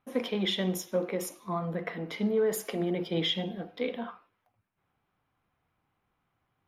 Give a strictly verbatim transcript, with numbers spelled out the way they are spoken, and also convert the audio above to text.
Specifications focus on the continuous communication of data.